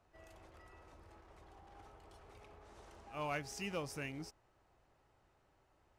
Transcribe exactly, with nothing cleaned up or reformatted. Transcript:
Oh, I see those things.